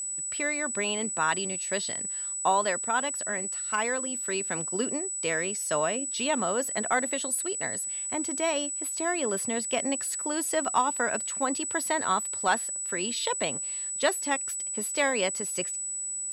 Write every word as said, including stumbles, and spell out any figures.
superior brain and body nutrition. All their products are entirely free from gluten, dairy, soy, G M Os, and artificial sweeteners. And today, Hysteria listeners get an exclusive offer of twenty percent off plus free shipping. Just text Hysteria to sixty.